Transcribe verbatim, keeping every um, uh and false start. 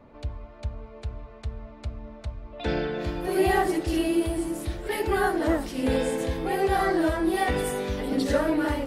We are the kids, playground of kids, we're not alone yet, enjoy my